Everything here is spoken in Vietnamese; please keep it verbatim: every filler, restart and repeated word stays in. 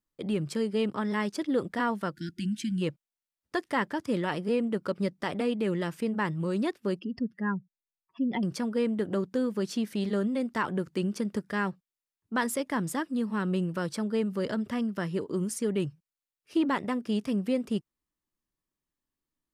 địa điểm chơi game online chất lượng cao và có tính chuyên nghiệp. Tất cả các thể loại game được cập nhật tại đây đều là phiên bản mới nhất với kỹ thuật cao. Hình ảnh trong game được đầu tư với chi phí lớn nên tạo được tính chân thực cao. Bạn sẽ cảm giác như hòa mình vào trong game với âm thanh và hiệu ứng siêu đỉnh. Khi bạn đăng ký thành viên thì